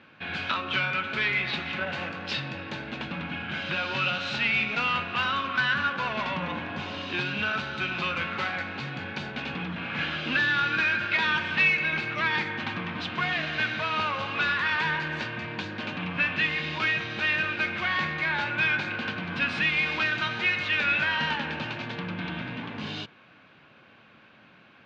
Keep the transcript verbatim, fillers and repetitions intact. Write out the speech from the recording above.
I'm trying to face the fact that what I see up on my wall is nothing but a crack. Now look, I see the crack spread before my eyes. The deep within the crack I look to see where my future lies.